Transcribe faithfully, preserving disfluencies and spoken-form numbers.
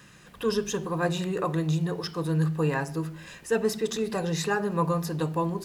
którzy przeprowadzili oględziny uszkodzonych pojazdów. Zabezpieczyli także ślady mogące dopomóc